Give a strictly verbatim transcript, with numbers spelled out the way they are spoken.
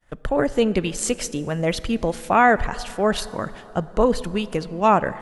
A poor thing to be sixty when there's people far past fourscore, a boast weak as water.